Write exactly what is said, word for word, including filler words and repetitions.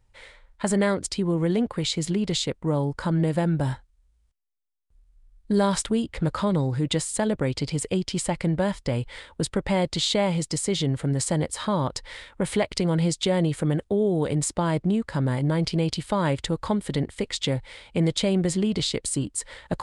has announced he will relinquish his leadership role come November. Last week, McConnell, who just celebrated his eighty-second birthday, was prepared to share his decision from the Senate's heart, reflecting on his journey from an awe-inspired newcomer in nineteen eighty-five to a confident fixture in the chamber's leadership seats,